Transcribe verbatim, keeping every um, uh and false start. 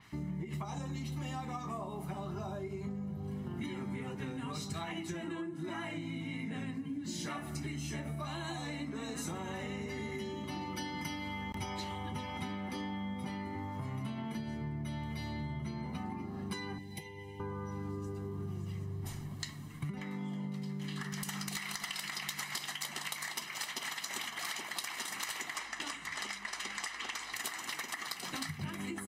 Ich falle nicht mehr darauf herein. Wir werden nur streiten und leidenschaftliche Feinde sein.